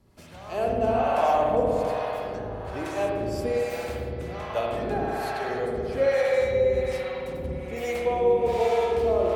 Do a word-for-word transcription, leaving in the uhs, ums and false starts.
And now our host, the M C, the Minister of Trade, Filippo Voltone.